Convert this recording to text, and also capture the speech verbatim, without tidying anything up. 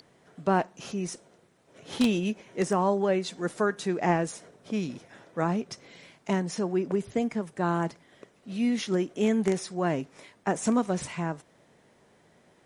but he's he is always referred to as he, right? And so we, we think of God usually in this way. Uh, some of us have